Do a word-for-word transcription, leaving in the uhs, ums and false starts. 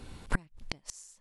practice.